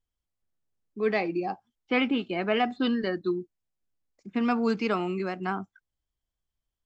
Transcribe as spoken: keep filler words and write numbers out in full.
Good idea. चल ठीक है, पहले अब सुन ले तू, फिर मैं भूलती रहूंगी वरना।